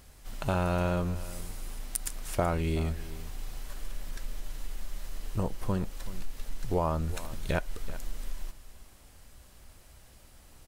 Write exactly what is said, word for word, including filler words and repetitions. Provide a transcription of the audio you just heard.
um, value zero point one, yep.